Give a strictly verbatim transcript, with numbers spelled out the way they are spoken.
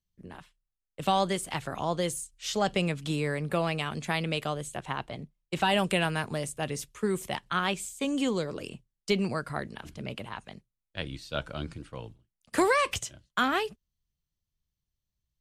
enough. If all this effort, all this schlepping of gear and going out and trying to make all this stuff happen, if I don't get on that list, that is proof that I singularly didn't work hard enough to make it happen. Yeah, you suck uncontrollably. Correct. Yes. I